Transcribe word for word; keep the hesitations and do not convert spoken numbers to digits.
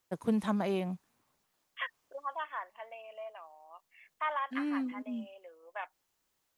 แต่คุณทำเอง ร้านอาหารทะเลเลยเหรอ? ถ้าร้านอือาหารทะเลม หรือแบบ